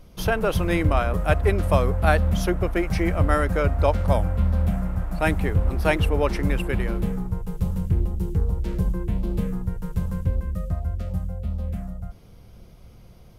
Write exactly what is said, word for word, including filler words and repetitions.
Send us an email at info at superficie america dot com. Thank you, and thanks for watching this video.